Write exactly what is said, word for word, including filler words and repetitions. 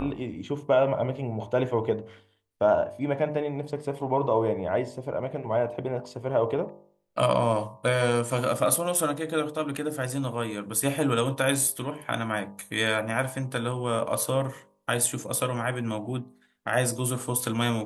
يشوف بقى اماكن مختلفه وكده. ففي مكان تاني نفسك تسافره برضه، او يعني عايز تسافر اماكن معينه تحب انك تسافرها او كده؟ اه اه آه، ف- فأسوان الأقصر أنا كده كده رحتها قبل كده، فعايزين نغير. بس هي حلوة لو أنت عايز تروح، أنا معاك. يعني عارف أنت اللي هو آثار، عايز تشوف آثار ومعابد موجود، عايز جزر في وسط المايه